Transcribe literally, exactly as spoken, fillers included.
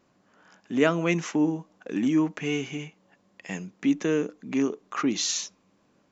Liang Wenfu Liu Peihe and Peter Gilchrist